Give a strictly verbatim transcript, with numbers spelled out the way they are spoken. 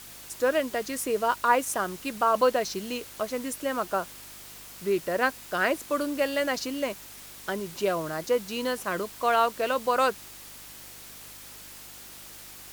रेस्टॉरंटाची सेवा आयज सामकी बाबत आशिल्ली अशें दिसलें म्हाका. वेटराक कांयच पडून गेल्लें नाशिल्लें आनी जेवणाचे जिनस हाडूंक कळाव केलो बरोच.